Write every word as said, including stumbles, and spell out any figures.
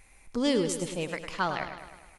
Blue is the favorite color.